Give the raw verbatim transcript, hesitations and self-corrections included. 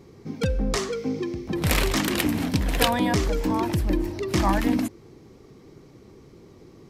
Filling up the pots with gardens.